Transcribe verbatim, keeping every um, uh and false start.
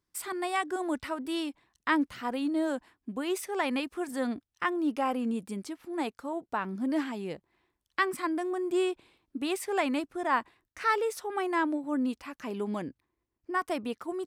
साननाया गोमोथाव दि आं थारैनो बै सोलायनायफोरजों आंनि गारिनि दिन्थिफुंनायखौ बांहोनो हायो। आं सानदोंमोन दि बे सोलायनायफोरा खालि समायना महरनि थाखायल'मोन, नाथाय बेखौ मिथिना